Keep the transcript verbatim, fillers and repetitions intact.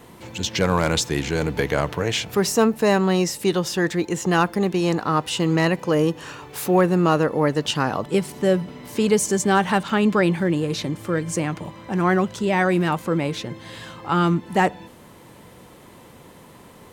just general anesthesia in a big operation. For some families, fetal surgery is not going to be an option medically for the mother or the child. If the fetus does not have hindbrain herniation, for example, an Arnold-Chiari malformation, um, that